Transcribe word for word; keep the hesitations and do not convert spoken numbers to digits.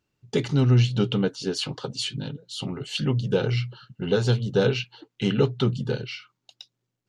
Technologies d'automatisation traditionnelles sont le filoguidage, le laser guidage et l'optoguidage.